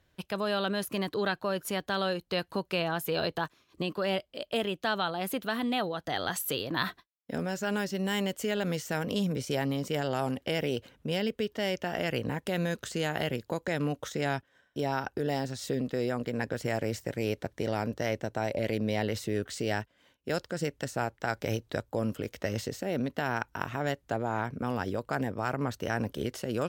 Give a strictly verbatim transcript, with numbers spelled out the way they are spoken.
Ehkä voi olla myöskin, että urakoitsija, taloyhtiö kokee asioita niin kuin eri tavalla ja sitten vähän neuvotella siinä. Joo, mä sanoisin näin, että siellä missä on ihmisiä, niin siellä on eri mielipiteitä, eri näkemyksiä, eri kokemuksia ja yleensä syntyy jonkinnäköisiä ristiriitatilanteita tai erimielisyyksiä, jotka sitten saattaa kehittyä konflikteissa. Se ei mitään hävettävää. Me ollaan jokainen varmasti ainakin itse